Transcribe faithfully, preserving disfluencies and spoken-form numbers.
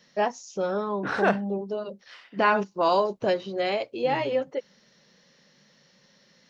Coração, como o mundo dá voltas, né. E aí eu te